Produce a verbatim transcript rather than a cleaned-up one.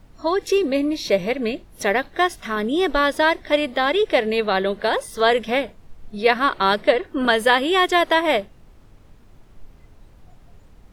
हो Chi Minh शहर में सड़क का स्थानीय बाजार खरीदारी करने वालों का स्वर्ग है। यहाँ आकर मजा ही आ जाता है।